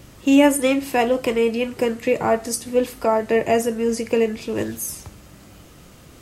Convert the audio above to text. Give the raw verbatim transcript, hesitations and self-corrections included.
He has named fellow Canadian country artist Wilf Carter as a musical influence.